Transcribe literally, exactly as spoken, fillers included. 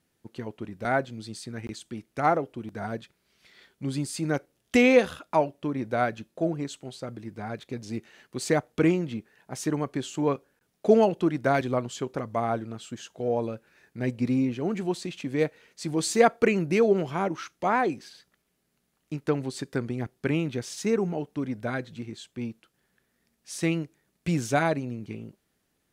o que é autoridade, nos ensina a respeitar a autoridade, nos ensina a ter autoridade com responsabilidade, quer dizer, você aprende a ser uma pessoa com autoridade lá no seu trabalho, na sua escola, na igreja, onde você estiver. Se você aprendeu a honrar os pais, então você também aprende a ser uma autoridade de respeito, sem pisar em ninguém.